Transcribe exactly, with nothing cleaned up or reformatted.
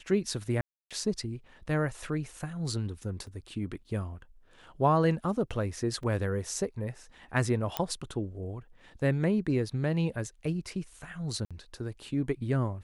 streets of the average city, there are three thousand of them to the cubic yard, while in other places where there is sickness, as in a hospital ward, there may be as many as eighty thousand to the cubic yard.